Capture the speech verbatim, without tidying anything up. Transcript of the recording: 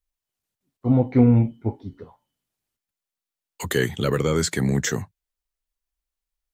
Como que un poquito. Ok, la verdad es que mucho.